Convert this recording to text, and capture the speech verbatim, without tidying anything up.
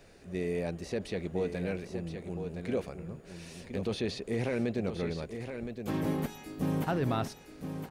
de antisepsia que puede tener un, un, un quirófano, ¿no? Entonces es realmente una problemática. Es realmente una problemática. Además,